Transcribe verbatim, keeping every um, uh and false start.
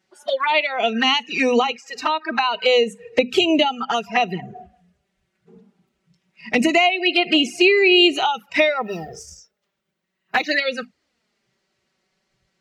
The writer of Matthew likes to talk about is the kingdom of heaven. And today we get these series of parables. Actually, there was a